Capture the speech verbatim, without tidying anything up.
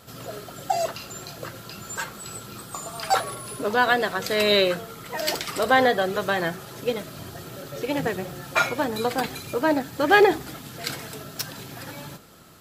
Baba ka na kasi. Baba na doon, baba na. Sige na. Sige na, bebe. Baba na, baba. Baba na, baba na.